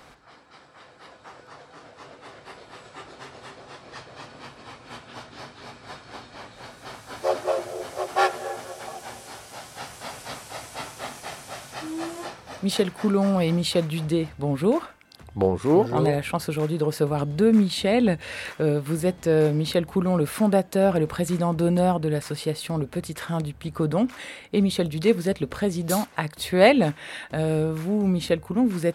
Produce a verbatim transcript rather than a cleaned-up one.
Michel Coulon et Michel Dudet, bonjour. Bonjour. On a la chance aujourd'hui de recevoir deux Michel. Euh, vous êtes euh, Michel Coulon, le fondateur et le président d'honneur de l'association Le Petit Train du Picodon. Et Michel Dudet, vous êtes le président actuel. Euh, vous, Michel Coulon, vous êtes